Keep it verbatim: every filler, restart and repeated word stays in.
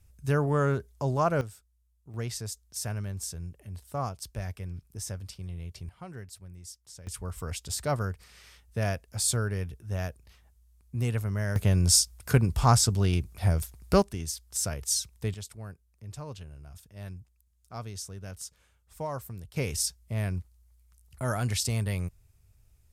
there were a lot of racist sentiments and, and thoughts back in the seventeen and eighteen hundreds when these sites were first discovered that asserted that Native Americans couldn't possibly have built these sites. They just weren't intelligent enough. And obviously that's far from the case. And our understanding